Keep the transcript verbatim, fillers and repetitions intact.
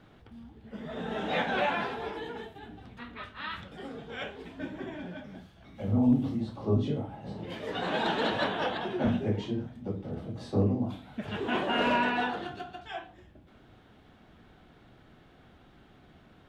Everyone, please close your eyes and picture the perfect soda line.